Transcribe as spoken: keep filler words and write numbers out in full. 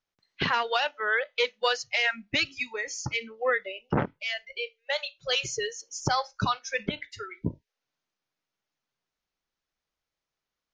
However, it was ambiguous in wording and in many places self-contradictory.